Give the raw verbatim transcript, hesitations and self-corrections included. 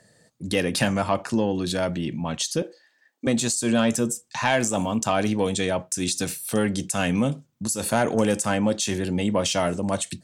gereken ve haklı olacağı bir maçtı. Manchester United her zaman tarihi boyunca yaptığı işte Fergie time'ı bu sefer Ole time'a çevirmeyi başardı. Maç bitti.